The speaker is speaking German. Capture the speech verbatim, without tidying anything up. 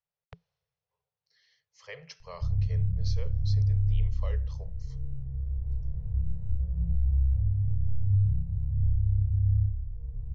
Fremdsprachenkenntnisse sind in dem Fall Trumpf.